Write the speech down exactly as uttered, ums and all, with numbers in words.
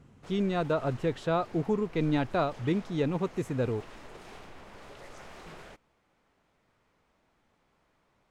ಕೀನ್ಯಾದ ಅಧ್ಯಕ್ಷ Uhuru Kenyatta ಬೆಂಕಿಯನ್ನು ಹೊತ್ತಿಸಿದರು.